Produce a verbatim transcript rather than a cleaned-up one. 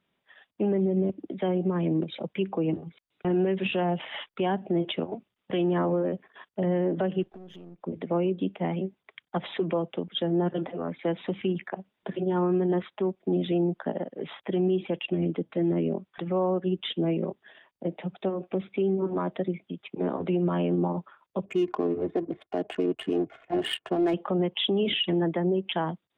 і ми ними займаємося, опікуємося. Ми вже в п'ятницю прийняли е, вагітну жінку і двоє дітей, а в суботу вже народилася Софійка. Прийняли ми наступні жінки з тримісячною дитиною, дворічною. Тобто постійно матері з дітьми обіймаємо опікою, забезпечуючи їм все, що найконечніше на даний час.